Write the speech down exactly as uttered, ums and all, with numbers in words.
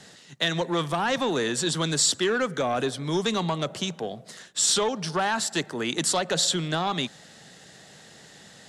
And what revival is, is when the Spirit of God is moving among a people so drastically, it's like a tsunami.